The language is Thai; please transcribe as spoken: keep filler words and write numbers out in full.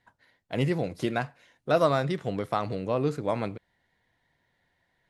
อันนี้ที่ผมคิดนะแล้วตอนนั้นที่ผมไปฟังผมก็รู้สึกว่ามัน